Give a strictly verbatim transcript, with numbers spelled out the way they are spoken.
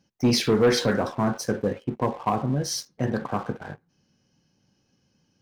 These rivers are the haunts of the hippopotamus and the crocodile.